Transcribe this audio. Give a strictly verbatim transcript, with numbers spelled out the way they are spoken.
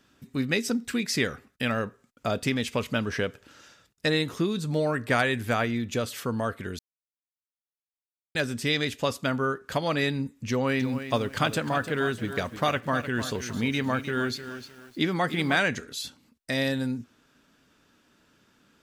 We've made some tweaks here in our uh, T M H Plus membership, and it includes more guided value just for marketers. As a T M H Plus member, come on in, join, join other content other marketers. Content We've got product marketers, marketers social media marketers, marketers, even marketing managers. And